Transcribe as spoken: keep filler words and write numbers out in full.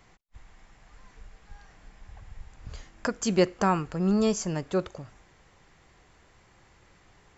как тебя там поменяйся на тетку